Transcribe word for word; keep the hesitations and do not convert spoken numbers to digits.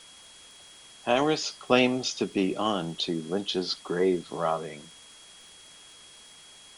Harris claims to be on to Lynch's grave robbing.